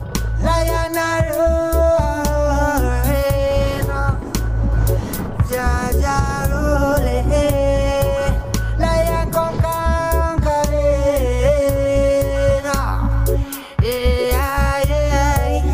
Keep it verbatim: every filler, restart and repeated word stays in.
Lion rolling, Jaja rolling, lion conquering.